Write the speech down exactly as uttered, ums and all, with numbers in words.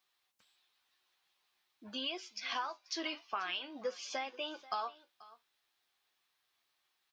These help to define the setting of